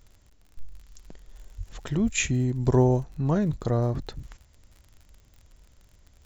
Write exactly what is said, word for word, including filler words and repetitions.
включи бро майнкрафт